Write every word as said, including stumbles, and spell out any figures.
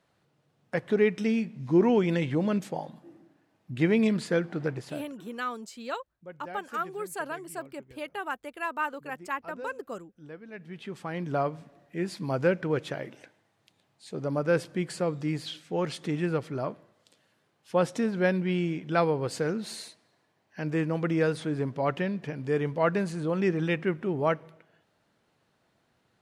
accurately Guru in a human form, giving himself to the disciple. एहन घिनाउन छियौ, अपन आंगुर से रंग सबके फेटब आ तेकरा बाद ओकरा चाटब बंद करू. Level at which you find love is mother to a child. So the mother speaks of these four stages of love. First is when we love ourselves and there is nobody else who is important, and their importance is only relative to what